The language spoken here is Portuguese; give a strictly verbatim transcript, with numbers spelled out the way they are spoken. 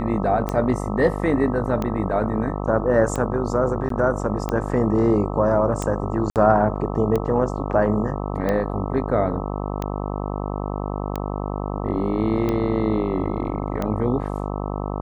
habilidades, saber se defender das habilidades, né? Sabe, é, saber usar as habilidades, saber se defender, qual é a hora certa de usar, porque também tem umas do time, né? É complicado. E é um jogo